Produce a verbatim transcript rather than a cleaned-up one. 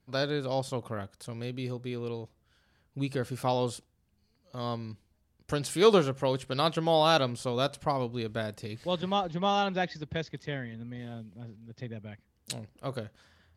That is also correct. So maybe he'll be a little weaker if he follows um, Prince Fielder's approach, but not Jamal Adams. So that's probably a bad take. Well, Jamal Jamal Adams actually is a pescatarian. Let me uh, take that back. Oh, okay.